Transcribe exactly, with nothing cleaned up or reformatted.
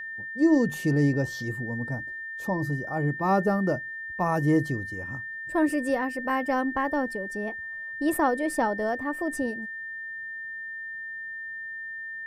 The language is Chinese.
又娶了一个媳妇。我们看创世纪二十八章的八节九节哈。创世纪二十八章八到九节，以扫就晓得他父亲